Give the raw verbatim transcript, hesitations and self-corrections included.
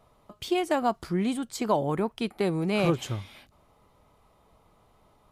피해자가 분리 조치가 어렵기 때문에 그렇죠.